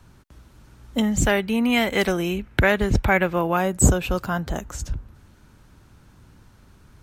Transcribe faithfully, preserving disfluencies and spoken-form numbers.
In Sardinia, Italy, bread is part of a wide social context.